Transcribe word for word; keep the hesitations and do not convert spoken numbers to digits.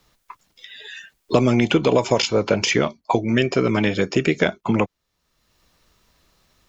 La magnitud de la força de tensió augmenta de manera típica amb la